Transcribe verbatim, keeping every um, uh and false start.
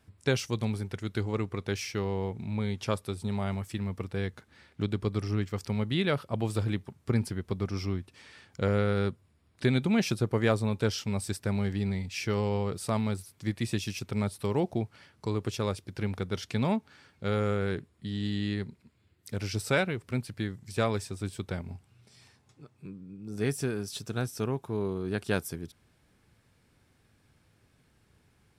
Теж в одному з інтерв'ю ти говорив про те, що ми часто знімаємо фільми про те, як люди подорожують в автомобілях або взагалі, в принципі, подорожують. Е, ти не думаєш, що це пов'язано теж у нас з системою війни? Що саме з дві тисячі чотирнадцятого року, коли почалась підтримка Держкіно, е, і режисери, в принципі, взялися за цю тему? Здається, з чотирнадцятого року, як я це відчуваю,